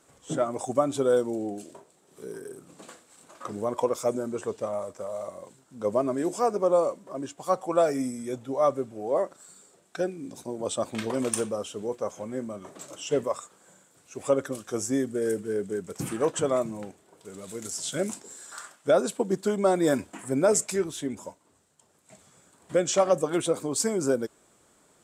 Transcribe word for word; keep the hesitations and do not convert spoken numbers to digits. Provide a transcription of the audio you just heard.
שהמכוון שלהם הוא, כמובן כל אחד מהם יש לו את הגוון המיוחד, אבל המשפחה כולה היא ידועה וברורה. כן, אנחנו, מה שאנחנו מדברים את זה בשבועות האחרונים, על השבח, שהוא חלק מרכזי בתפילות שלנו, בעבודת השם. ואז יש פה ביטוי מעניין, ונזכיר שמך. בין שאר הדברים שאנחנו עושים זה